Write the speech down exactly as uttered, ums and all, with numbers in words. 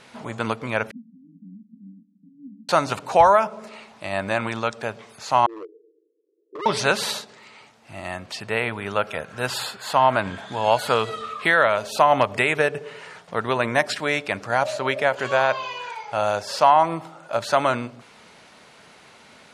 We've been looking at a few sons of Korah, and then we looked at the Psalm of Moses, and today we look at this psalm, and we'll also hear a Psalm of David, Lord willing, next week, and perhaps the week after that, a song of someone